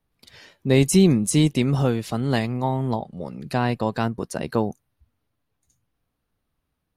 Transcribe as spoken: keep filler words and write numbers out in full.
你知唔知點去粉嶺安樂門街嗰間缽仔糕